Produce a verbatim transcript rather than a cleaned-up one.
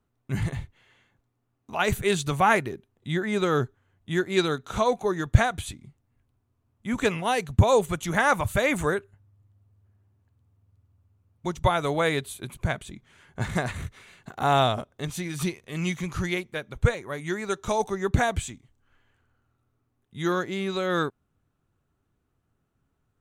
Life is divided. You're either you're either Coke or you're Pepsi. You can like both, but you have a favorite. Which, by the way, it's it's Pepsi. uh, and see, see, and you can create that debate, right? You're either Coke or you're Pepsi. You're either